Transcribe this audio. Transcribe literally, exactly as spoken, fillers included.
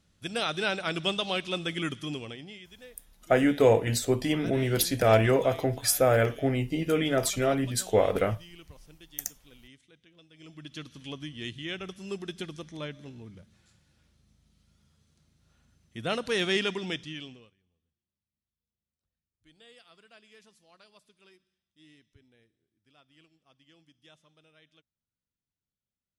Aiutò il suo team universitario a conquistare alcuni titoli nazionali di squadra.